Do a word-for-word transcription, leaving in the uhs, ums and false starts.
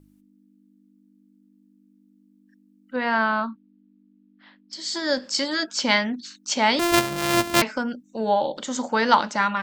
对啊，就是其实前前一还和我就是回老家嘛。